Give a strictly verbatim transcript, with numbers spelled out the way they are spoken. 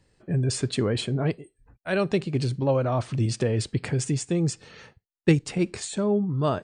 in this situation. I I don't think you could just blow it off these days, because these things, they take so much